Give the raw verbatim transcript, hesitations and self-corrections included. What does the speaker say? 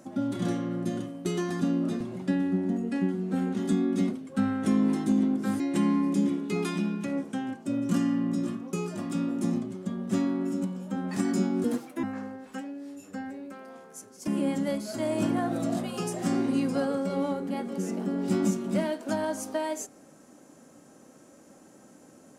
In the shade of the trees, we will look at the sky, see the clouds pass.